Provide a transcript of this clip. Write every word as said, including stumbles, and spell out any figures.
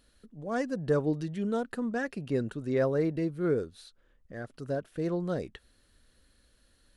Why the devil did you not come back again to the Allée des Veuves after that fatal night?"